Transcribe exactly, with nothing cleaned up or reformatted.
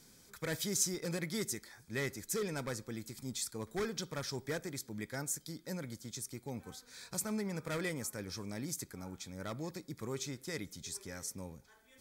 К профессии энергетик. Для этих целей на базе Политехнического колледжа прошел пятый республиканский энергетический конкурс. Основными направлениями стали журналистика, научные работы и прочие теоретические основы.